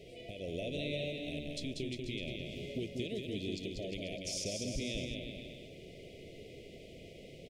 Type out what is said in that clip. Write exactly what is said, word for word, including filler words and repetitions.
at eleven A M and two thirty P M with dinner cruises departing at seven P M